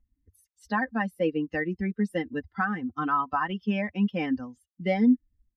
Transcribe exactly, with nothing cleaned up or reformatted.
Start by saving thirty-three percent with Prime on all body care and candles. Then,